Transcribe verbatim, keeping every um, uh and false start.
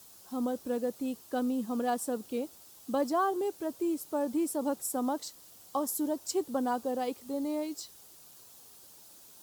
हमर प्रगतिक कमी हमरा सभकेँ बजारमे प्रतिस्पर्धी सभक समक्ष असुरक्षित बना कऽ राखि देने अछि।